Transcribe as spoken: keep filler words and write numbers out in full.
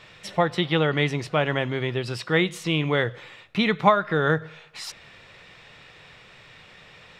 This particular Amazing Spider-Man movie, there's this great scene where Peter Parker